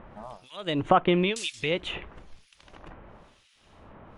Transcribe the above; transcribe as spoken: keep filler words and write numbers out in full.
Oh. Well then, fucking mute me, bitch.